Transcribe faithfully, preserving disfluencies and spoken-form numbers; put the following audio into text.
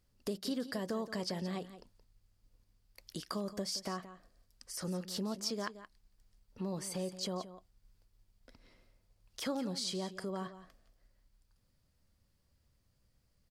できるかどうかじゃない。行こうとしたその気持ちがもう成長。今日の主役は